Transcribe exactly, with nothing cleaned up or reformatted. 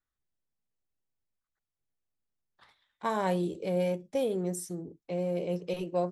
Ai, é, tem, assim, é, é, é igual